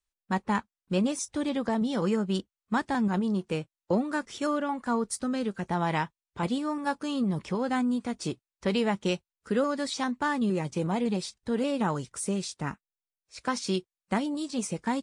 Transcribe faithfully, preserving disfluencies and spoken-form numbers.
また、メネストレル紙及びマタン紙にて音楽評論家を務める傍ら、パリ音楽院の教壇に立ち、とりわけ、クロード・シャンパーニュやジェマル・レシットレーラを育成した。しかし、第二次世界